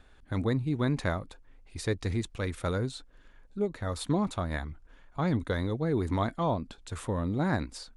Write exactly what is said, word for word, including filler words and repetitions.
And when he went out, he said to his playfellows, "Look how smart I am. I am going away with my aunt to foreign lands."